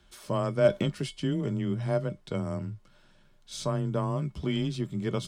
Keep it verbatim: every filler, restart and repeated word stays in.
If uh, that interests you and you haven't um, signed on, please, you can get us